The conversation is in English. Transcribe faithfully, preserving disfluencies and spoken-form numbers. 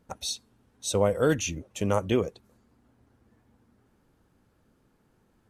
So I urge you to not do it.